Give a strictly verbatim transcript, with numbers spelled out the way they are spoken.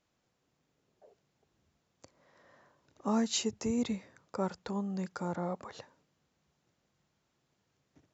а четыре картонный корабль